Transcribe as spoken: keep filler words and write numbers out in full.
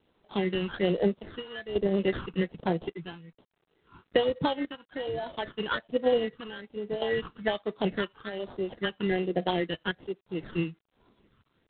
Foundation in facilitating this significant event. The Republic of Korea has been actively implementing various tobacco control policies recommended by the A C P C.